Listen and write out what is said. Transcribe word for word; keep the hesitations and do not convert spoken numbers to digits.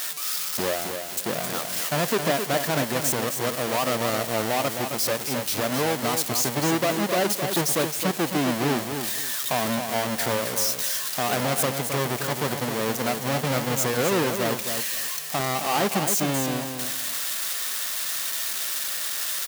Yeah, yeah. And I think that, that kind of gets to what a lot of uh, a lot of people said in general, not specifically about e-bikes, but just like people being rude on on trails. Uh, and that's like can go a couple of different ways. And I, one thing I was going to say earlier is like uh, I can see